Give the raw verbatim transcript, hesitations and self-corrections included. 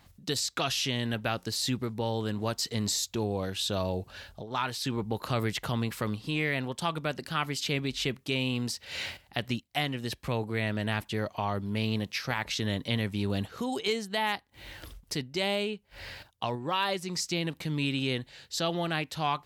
discussion about the Super Bowl and what's in store. So a lot of Super Bowl coverage coming from here, and we'll talk about the conference championship games at the end of this program and after our main attraction and interview. And who is that? Today, a rising stand-up comedian, someone I talked